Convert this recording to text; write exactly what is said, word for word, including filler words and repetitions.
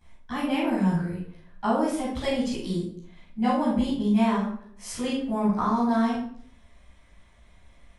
I never hungry. Always had plenty to eat. No one beat me now. Sleep warm all night.